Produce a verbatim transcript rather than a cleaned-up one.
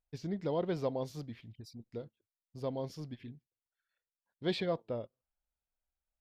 Kesinlikle var ve zamansız bir film kesinlikle. Zamansız bir film. Ve şey hatta